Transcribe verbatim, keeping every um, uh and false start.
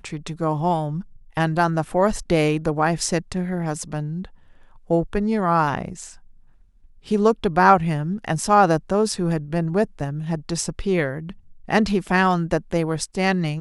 to go home, and on the fourth day the wife said to her husband, "Open your eyes." He looked about him and saw that those who had been with them had disappeared, and he found that they were standing